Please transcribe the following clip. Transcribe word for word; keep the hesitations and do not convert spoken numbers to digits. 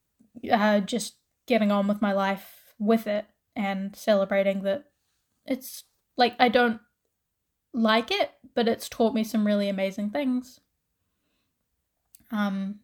uh, just getting on with my life with it and celebrating that it's, like, I don't like it, but it's taught me some really amazing things. Um,